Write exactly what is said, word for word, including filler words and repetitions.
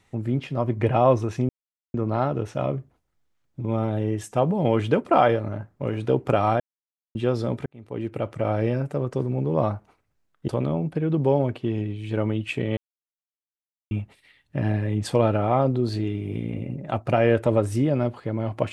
com vinte e nove graus, assim, do nada, sabe? Mas tá bom, hoje deu praia, né? Hoje deu praia, diazão pra quem pode ir pra praia, tava todo mundo lá. E outono é um período bom aqui, geralmente é, ensolarados e a praia tá vazia, né? Porque a maior parte